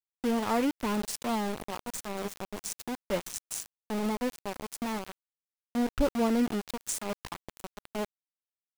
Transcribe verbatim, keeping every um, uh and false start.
He had already found a stone about the size of its two fists, and another slightly smaller, and he put one in each of the side pockets of the coat.